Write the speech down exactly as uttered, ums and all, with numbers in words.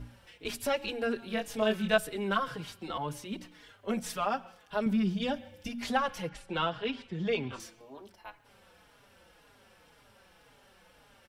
Ich zeige Ihnen jetzt mal, wie das in Nachrichten aussieht. Und zwar haben wir hier die Klartextnachricht links. Am Montag.